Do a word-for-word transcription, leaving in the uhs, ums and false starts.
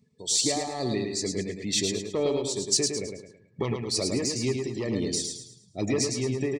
sociales, el beneficio de todos, etcétera. Bueno, pues al día siguiente ya ni eso. Al día siguiente